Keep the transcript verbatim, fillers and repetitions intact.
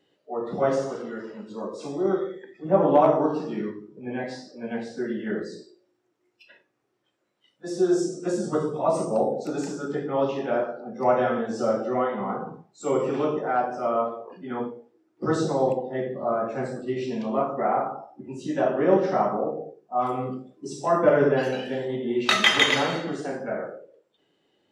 or twice what the Earth can absorb. So we're, we have a lot of work to do in the next, in the next thirty years. This is, this is what's possible. So this is the technology that Drawdown is uh, drawing on. So if you look at, uh, you know, personal type uh, transportation in the left graph, you can see that rail travel um, is far better than, than aviation. It's ninety percent better.